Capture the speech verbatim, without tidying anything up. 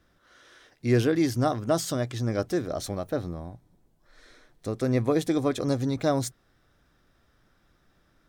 I jeżeli zna, w nas są jakieś negatywy, a są na pewno, to, to nie boję się tego powiedzieć, one wynikają z